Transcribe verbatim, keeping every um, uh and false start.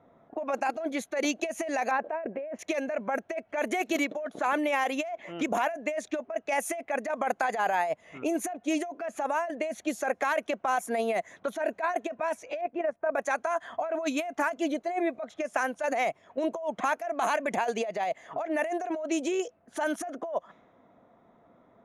को बताता हूँ, जिस तरीके से लगातार देश के अंदर बढ़ते कर्जे की रिपोर्ट सामने आ रही है कि भारत देश के ऊपर कैसे कर्जा बढ़ता जा रहा है, इन सब चीजों का सवाल देश की सरकार के पास नहीं है। तो सरकार के पास एक ही रास्ता बचा था और वो ये था कि जितने विपक्ष के सांसद हैं उनको उठाकर बाहर बिठा दिया जाए। और नरेंद्र मोदी जी संसद को